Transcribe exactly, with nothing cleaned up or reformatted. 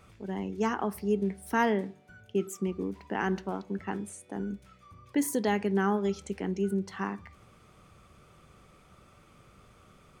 oder ja, auf jeden Fall geht's mir gut beantworten kannst, dann bist du da genau richtig an diesem Tag.